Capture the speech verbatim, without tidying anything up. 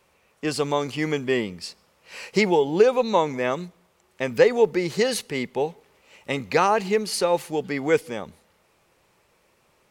is among human beings. He will live among them, and they will be His people, and God Himself will be with them.